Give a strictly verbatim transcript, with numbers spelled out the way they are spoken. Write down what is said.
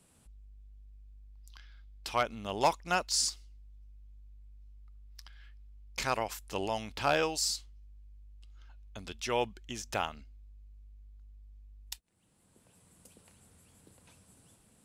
Tighten the lock nuts, cut off the long tails, and the job is done.